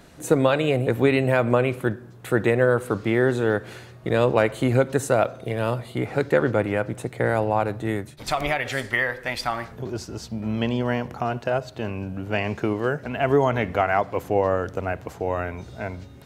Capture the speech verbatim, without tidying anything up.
some money, and if we didn't have money for, for dinner or for beers or, you know, like he hooked us up, you know, he hooked everybody up. He took care of a lot of dudes. He taught me how to drink beer. Thanks, Tommy. It was this mini ramp contest in Vancouver, and everyone had gone out before the night before and, and